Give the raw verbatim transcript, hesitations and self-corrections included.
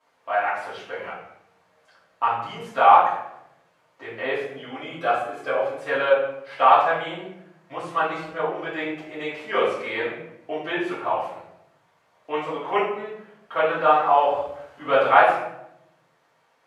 bei Axel Springer. Am Dienstag, den elften Juni, das ist der offizielle Starttermin, muss man nicht mehr unbedingt in den Kiosk gehen, um Bild zu kaufen. Unsere Kunden können dann auch über dreißig